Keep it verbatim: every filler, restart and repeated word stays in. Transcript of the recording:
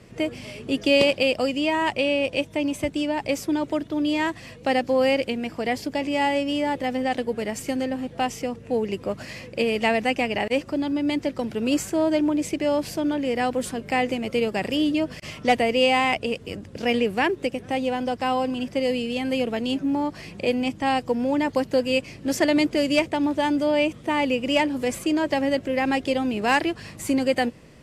Y que eh, hoy día eh, esta iniciativa es una oportunidad para poder eh, mejorar su calidad de vida a través de la recuperación de los espacios públicos. Eh, la verdad que agradezco enormemente el compromiso del municipio de Osorno, liderado por su alcalde Emeterio Carrillo, la tarea eh, relevante que está llevando a cabo el Ministerio de Vivienda y Urbanismo en esta comuna, puesto que no solamente hoy día estamos dando esta alegría a los vecinos a través del programa Quiero mi barrio, sino que también